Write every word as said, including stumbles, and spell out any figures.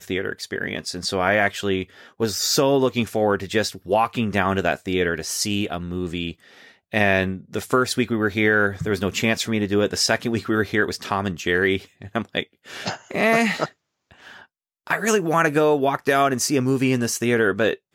theater experience. And so I actually was so looking forward to just walking down to that theater to see a movie. And the first week we were here, there was no chance for me to do it. The second week we were here, it was Tom and Jerry. And I'm like, eh, I really want to go walk down and see a movie in this theater, but